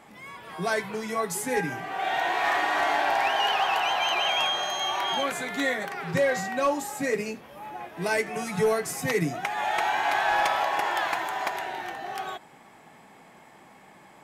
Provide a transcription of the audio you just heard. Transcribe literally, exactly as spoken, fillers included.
like New York City. Once again, there's no city like New York City.